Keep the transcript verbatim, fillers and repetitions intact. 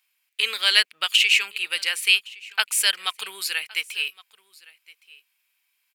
ان غلط بخششوں کی وجہ سے اکثر مقروض رہتے تھے۔